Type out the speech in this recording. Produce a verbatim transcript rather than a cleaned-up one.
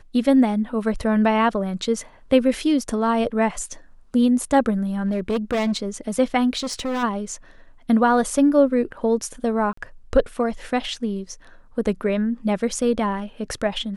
Even then, overthrown by avalanches, they refused to lie at rest, leaned stubbornly on their big branches as if anxious to rise, and while a single root holds to the rock, put forth fresh leaves, with a grim, never-say-die expression.